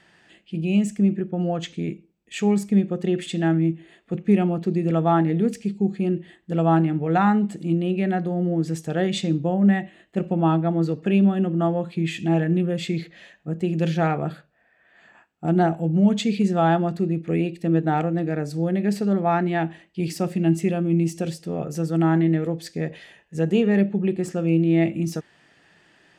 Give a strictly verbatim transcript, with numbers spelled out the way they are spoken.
higienskimi pripomočki, šolskimi potrebščinami, podpiramo tudi delovanje ljudskih kuhinj, delovanje ambulant in nege na domu za starejše in bolne ter pomagamo z opremo in obnovo hiš najranljivejših v teh državah. Na območjih izvajamo tudi projekte mednarodnega razvojnega sodelovanja, ki jih sofinancira Ministrstvo za zunanje in evropske zadeve Republike Slovenije in so